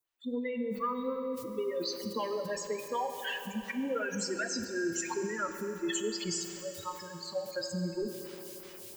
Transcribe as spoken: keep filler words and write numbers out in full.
tourner le vin, mais tout en le respectant. Du coup, euh, je ne sais pas si tu connais un peu des choses qui pourraient être intéressantes à ce niveau.